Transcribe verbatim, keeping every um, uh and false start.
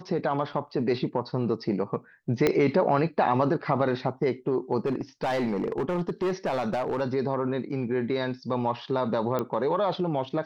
হচ্ছে এটা আমার সবচেয়ে বেশি পছন্দ ছিল, যে এটা অনেকটা আমাদের খাবারের সাথে একটু ওদের স্টাইল মেলে। ওটা হচ্ছে টেস্ট আলাদা, ওরা যে ধরনের ইনগ্রেডিয়েন্টস বা মশলা ব্যবহার করে, ওরা আসলে মশলা